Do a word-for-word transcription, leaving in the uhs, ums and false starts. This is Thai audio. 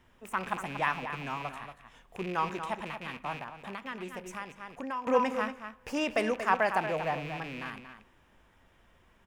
ฟังคำสัญญาของคุณน้องแล้วค่ะคุณน้องคือแค่พนักงานต้อนรับพนักงานรีเซพชันคุณน้องรู้ไหมคะพี่เป็นลูกค้าประจำโรงแรมนี้มานาน